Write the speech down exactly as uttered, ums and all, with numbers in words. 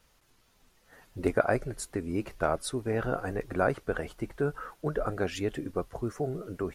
Der geeignetste Weg dazu wäre eine gleichberechtigte und engagierte Überprüfung durch